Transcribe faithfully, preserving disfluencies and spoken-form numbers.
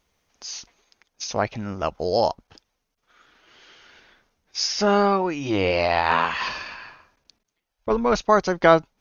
so I can level up. So, yeah. For the most part, I've got